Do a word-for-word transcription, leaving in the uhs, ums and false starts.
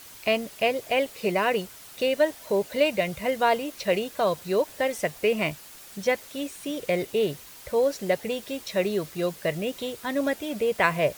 N L L खिलाड़ी केवल खोखले डंठल वाली छड़ी का उपयोग कर सकते हैं, जबकि सी एल ए ठोस लकड़ी की छड़ी उपयोग करने की अनुमति देता है।